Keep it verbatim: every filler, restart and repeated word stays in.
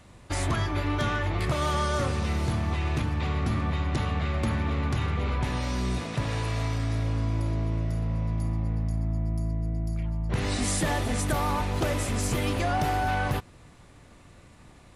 She said there's dark places in your